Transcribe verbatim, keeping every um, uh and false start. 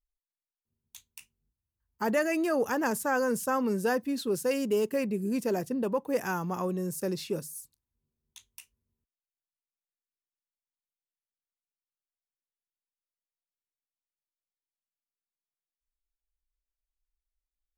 A daren yau ana sa ran samun zafi sosai da ya kai digiri talatin da bakwai a ma'aunin Celsius.